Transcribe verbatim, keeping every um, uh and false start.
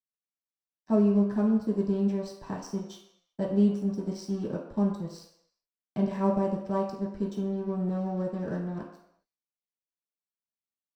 how you will come to the dangerous passage that leads into the sea of Pontus, and how by the flight of a pigeon you will know whether or not